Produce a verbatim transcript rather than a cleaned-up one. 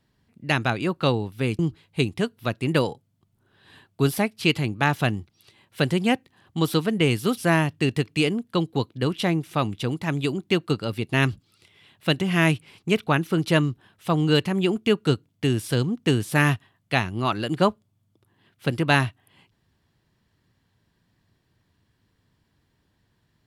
đảm bảo yêu cầu về hình thức và tiến độ. Cuốn sách chia thành ba phần. Phần thứ nhất, một số vấn đề rút ra từ thực tiễn công cuộc đấu tranh phòng chống tham nhũng tiêu cực ở Việt Nam. Phần thứ hai, nhất quán phương châm phòng ngừa tham nhũng tiêu cực từ sớm từ xa, cả ngọn lẫn gốc. Phần thứ ba,